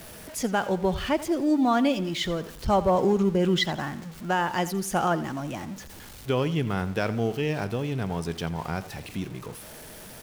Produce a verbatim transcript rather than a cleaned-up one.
و اباحت او مانع میشد تا با او روبرو شوند و از او سؤال نمایند. دایی من در موقع ادای نماز جماعت تکبیر میگفت.